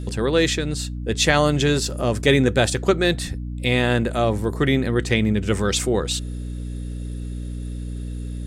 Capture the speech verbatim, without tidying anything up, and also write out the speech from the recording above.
relations, the challenges of getting the best equipment, and of recruiting and retaining a diverse force.